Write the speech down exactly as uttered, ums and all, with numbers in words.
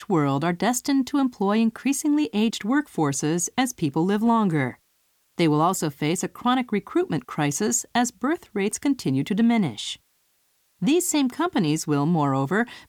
world are destined to employ increasingly aged workforces as people live longer. They will also face a chronic recruitment crisis as birth rates continue to diminish. These same companies will, moreover,